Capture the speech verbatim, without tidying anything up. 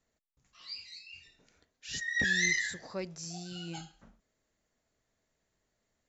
шпиц уходи